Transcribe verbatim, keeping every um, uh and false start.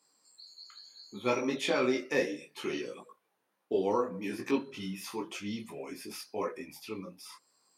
Vermicelli A Trio, or musical piece for three voices or instruments.